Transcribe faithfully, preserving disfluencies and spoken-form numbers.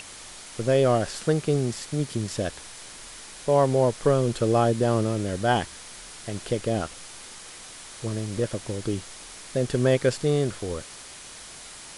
for they are a slinking, sneaking set, far more prone to lie down on their back and kick out when in difficulty than to make a stand for it.